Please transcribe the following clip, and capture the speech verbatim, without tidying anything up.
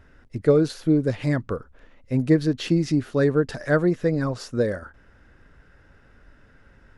It goes through the hamper and gives a cheesy flavor to everything else there.